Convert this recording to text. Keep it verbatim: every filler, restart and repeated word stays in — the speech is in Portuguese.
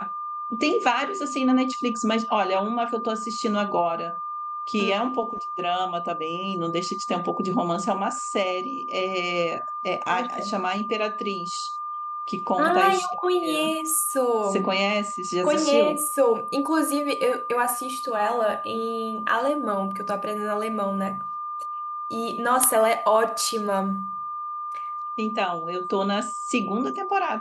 Tem vários, assim, na Netflix, mas olha, uma que eu tô assistindo agora, que é um pouco de drama também, não deixa de ter um pouco de romance, é uma série, é, é Qual a, que a é? chamar Imperatriz, que conta a Ah, eu história. Você conheço! conhece? Você já assistiu? Conheço! Inclusive, eu, eu assisto ela em alemão, porque eu tô aprendendo alemão, né? E, nossa, ela é ótima. Então, eu tô na segunda temporada.